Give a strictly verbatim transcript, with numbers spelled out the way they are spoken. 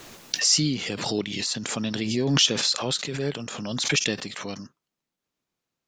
Sie, Herr Prodi, sind von den Regierungschefs ausgewählt und von uns bestätigt worden.